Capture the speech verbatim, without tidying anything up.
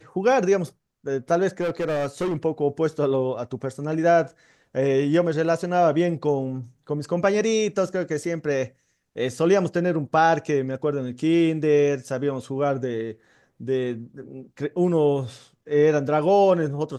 jugar, digamos, eh, tal vez creo que era, soy un poco opuesto a, lo, a tu personalidad. Eh, yo me relacionaba bien con, con mis compañeritos, creo que siempre eh, solíamos tener un parque, me acuerdo en el kinder, sabíamos jugar de, de, de- cre- unos eran dragones, nosotros